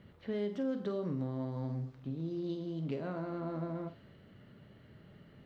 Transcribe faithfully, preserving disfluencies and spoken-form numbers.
Vedo domanda